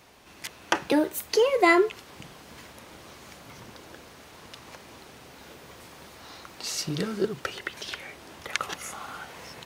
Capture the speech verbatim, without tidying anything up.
Don't scare them. See those little baby deer? They're gonna fall.